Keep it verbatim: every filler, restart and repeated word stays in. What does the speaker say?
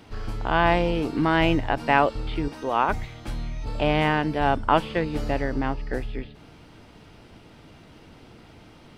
I mine about two blocks, and um, I'll show you better mouse cursors